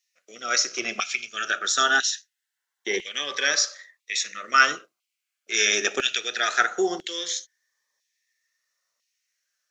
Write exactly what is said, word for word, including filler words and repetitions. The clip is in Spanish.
Uno a veces tiene más feeling con otras personas que con otras, eso es normal. Eh, después nos tocó trabajar juntos.